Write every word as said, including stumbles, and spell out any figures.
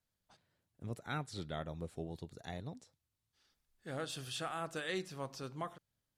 En wat aten ze daar dan bijvoorbeeld op het eiland? Ja, ze, ze aten eten wat het makkelijk